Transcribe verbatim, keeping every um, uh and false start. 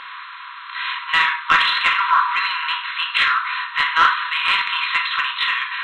Now, I discovered one really neat feature that none of the A P six twenty-two